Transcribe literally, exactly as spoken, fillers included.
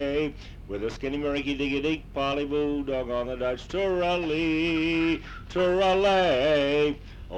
With a skinny murky diggy dick, Polly Bulldog on the Dutch Turalley, Turalley.